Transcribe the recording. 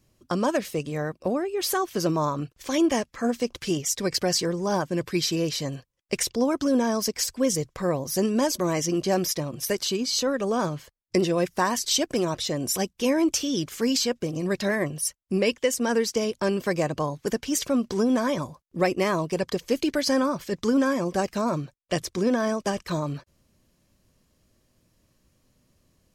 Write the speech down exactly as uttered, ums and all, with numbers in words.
a mother figure, or yourself as a mom, find that perfect piece to express your love and appreciation. Explore Blue Nile's exquisite pearls and mesmerizing gemstones that she's sure to love. Enjoy fast shipping options like guaranteed free shipping and returns. Make this Mother's Day unforgettable with a piece from Blue Nile. Right now, get up to fifty percent off at Blue Nile dot com. That's Blue Nile dot com.